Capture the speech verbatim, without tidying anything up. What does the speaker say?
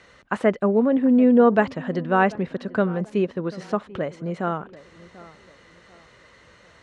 I said a woman who knew no better had advised me for to come and see if there was a soft place in his heart.